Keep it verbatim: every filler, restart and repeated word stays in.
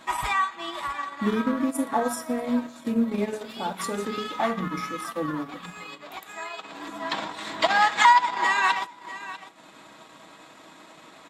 Neben diesen Ausfällen gingen mehrere Fahrzeuge durch Eigenbeschuss verloren.